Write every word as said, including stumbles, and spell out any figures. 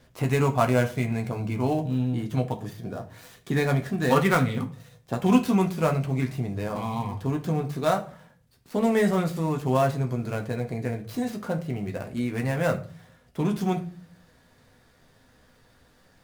제대로 발휘할 수 있는 경기로 음. 이 주목받고 있습니다. 기대감이 큰데. 어디랑이에요? 자, 도르트문트라는 독일 팀인데요. 아. 도르트문트가 손흥민 선수 좋아하시는 분들한테는 굉장히 친숙한 팀입니다. 이 왜냐면 도르트문트